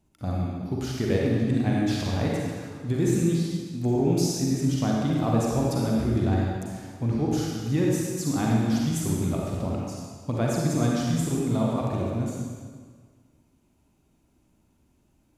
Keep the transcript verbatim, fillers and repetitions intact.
ähm, Hubsch gerät in einen Streit. Wir wissen nicht, worum es in diesem Streit ging, aber es kommt zu einer Prügelei. Und Hubsch wird zu einem Spießrutenlauf verdonnert. Und weißt du, wie so ein Spießrutenlauf abgelaufen ist?